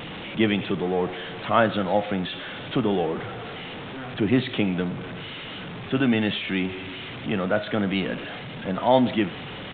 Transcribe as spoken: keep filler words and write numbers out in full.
giving to the Lord, tithes and offerings to the Lord, to His kingdom, to the ministry, you know, that's going to be it. And alms give